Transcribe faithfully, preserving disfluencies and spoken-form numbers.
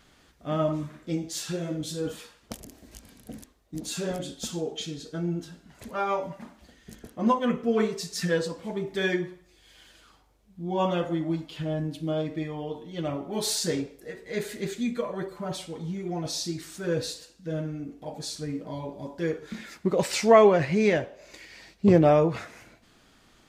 um, in terms of in terms of torches. And well, I'm not going to bore you to tears. I'll probably do one every weekend maybe, or you know, we'll see. If, if, if you got a request what you want to see first, then obviously I'll, I'll do it. We've got a thrower here, you know,